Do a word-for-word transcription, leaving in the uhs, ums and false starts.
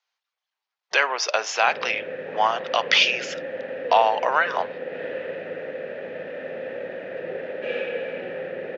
There was exactly one apiece all around.